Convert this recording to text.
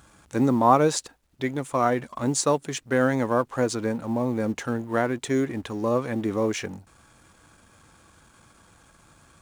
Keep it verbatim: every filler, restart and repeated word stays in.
Then the modest, dignified, unselfish bearing of our president among them turned gratitude into love and devotion.